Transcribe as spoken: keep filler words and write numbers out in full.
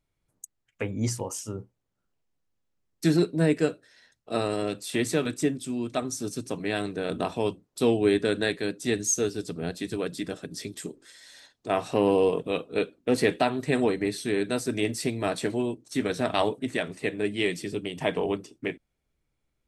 匪夷所思。就是那个呃学校的建筑当时是怎么样的，然后周围的那个建设是怎么样，其实我记得很清楚。然后呃呃，而且当天我也没睡，那是年轻嘛，全部基本上熬一两天的夜，其实没太多问题，没